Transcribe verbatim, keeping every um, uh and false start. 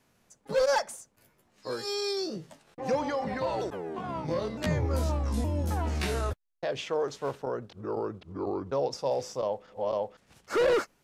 It's books! Hey. Yo, yo, yo! My name is Cool. Have shorts for, for, for adults also. Well.